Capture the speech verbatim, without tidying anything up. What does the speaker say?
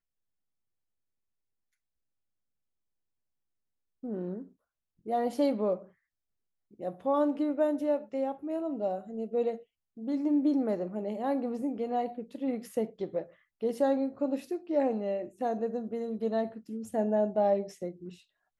Hı. Yani şey bu. Ya puan gibi bence yap- de yapmayalım da hani böyle bildim bilmedim hani hangimizin genel kültürü yüksek gibi. Geçen gün konuştuk ya hani sen dedin benim genel kültürüm senden daha yüksekmiş.